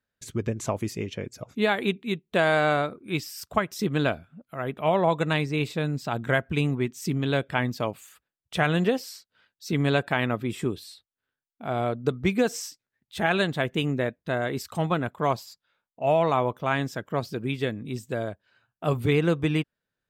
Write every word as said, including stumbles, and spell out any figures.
within Southeast Asia itself? Yeah, it it uh, is quite similar, right? All organizations are grappling with similar kinds of challenges, similar kind of issues. Uh, the biggest challenge, I think, that uh, is common across all our clients across the region is the availability